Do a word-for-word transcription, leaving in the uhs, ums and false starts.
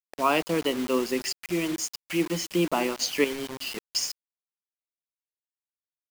quieter than those experienced previously by Australian ships.